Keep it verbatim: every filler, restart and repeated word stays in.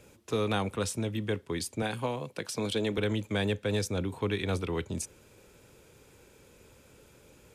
nám klesne výběr pojistného, tak samozřejmě bude mít méně peněz na důchody i na zdravotnictví.